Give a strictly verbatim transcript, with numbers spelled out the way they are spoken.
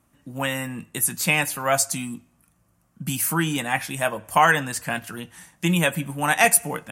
when it's a chance for us to be free and actually have a part in this country, then you have people who want to export